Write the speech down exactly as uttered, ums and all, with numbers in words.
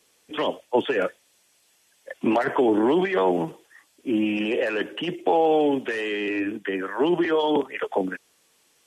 Trump. O sea, Marco Rubio y el equipo de, de Rubio y los congresistas